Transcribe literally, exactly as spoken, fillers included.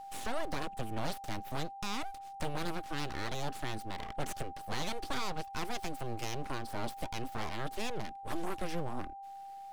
full adaptive noise cancelling, and the one-of-a-kind audio transmitter, which can plug and play with everything from game consoles to in-flight entertainment. What more could you want?